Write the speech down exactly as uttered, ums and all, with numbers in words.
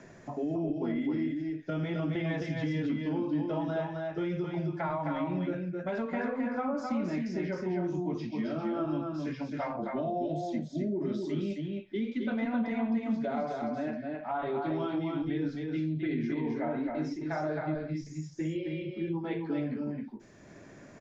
pouco aí, também não tenho esse dinheiro todo, então, né, tô indo com calma ainda, mas eu quero um carro assim, né, que seja para o uso cotidiano, que seja um carro bom, seguro, assim, e que também não tenha muitos gastos, né. Ah, eu tenho um amigo mesmo que tem um Peugeot, cara, e esse cara vive sempre no mecânico.